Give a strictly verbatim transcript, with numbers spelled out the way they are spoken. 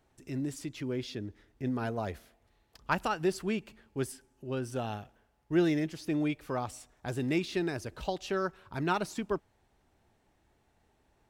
in this situation in my life. I thought this week was was uh, really an interesting week for us as a nation, as a culture. I'm not a super